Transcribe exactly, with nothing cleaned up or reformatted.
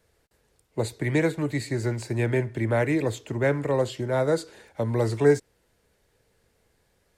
Les primeres notícies d'ensenyament primari les trobem relacionades amb l'Església